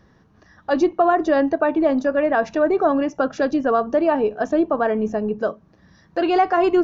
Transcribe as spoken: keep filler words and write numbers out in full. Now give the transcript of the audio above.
अजित पवार, जयंत पाटील यांच्याकडे राष्ट्रवादी काँग्रेस पक्षाची जबाबदारी आहे असंही पवारांनी सांगितलं. तर गेल्या काही दिवसांत